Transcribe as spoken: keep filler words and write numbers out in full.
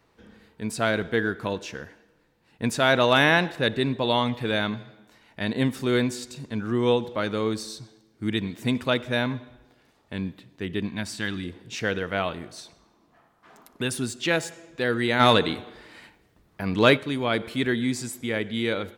inside a bigger culture, inside a land that didn't belong to them, and influenced and ruled by those who didn't think like them, and they didn't necessarily share their values. This was just their reality, and likely why Peter uses the idea of